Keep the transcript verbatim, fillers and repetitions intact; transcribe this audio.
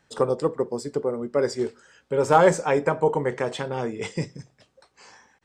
con otro propósito, pero muy parecido. Pero sabes, ahí tampoco me cacha nadie.